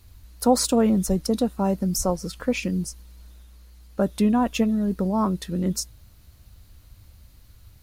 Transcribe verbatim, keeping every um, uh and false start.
Tolstoyans identify themselves as Christians, but do not generally belong to an institution.